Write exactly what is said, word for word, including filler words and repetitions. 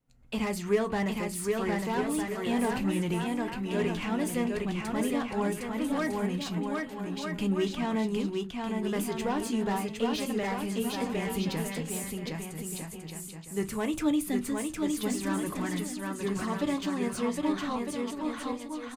It has real benefits, it has real for benefits your family for and our community. And our community. Go to count us in twenty twenty dot org for more information. Can we count on you? Can we count on you? A message brought to you by Asian Americans Advancing Justice. The twenty twenty census is just around the corner. Your confidential answers will help.